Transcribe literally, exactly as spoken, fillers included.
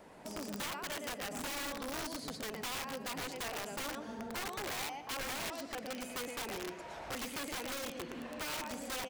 da preservação, do uso sustentável, da restauração, qual é a lógica do licenciamento? O licenciamento pode ser